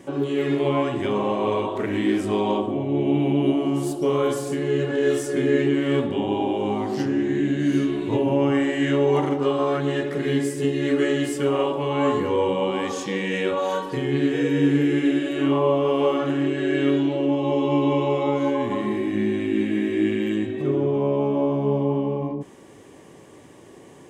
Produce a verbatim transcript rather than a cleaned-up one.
Немая призову, спаси мне, Сыне Божий, о Иордане крестивейся, поющие ты, аллилуйя.